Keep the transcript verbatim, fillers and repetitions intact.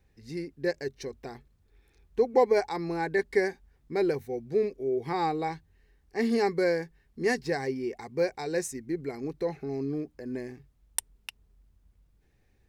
dzi ɖe etsɔta. Togbɔ be ame aɖeke mele vɔ bum o hã la, ehiã be míadze ayi abe ale si Biblia ŋutɔ xlɔ̃ nu ene.